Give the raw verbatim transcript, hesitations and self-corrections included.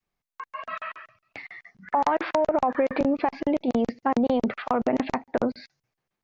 All four operating facilities are named for benefactors.